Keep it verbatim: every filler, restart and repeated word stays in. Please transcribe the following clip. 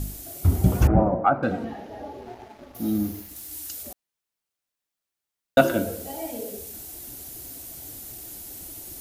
واو عسل. امم دخل